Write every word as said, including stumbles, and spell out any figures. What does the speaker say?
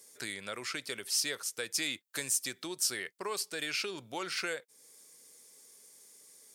Ты, нарушитель всех статей Конституции, просто решил больше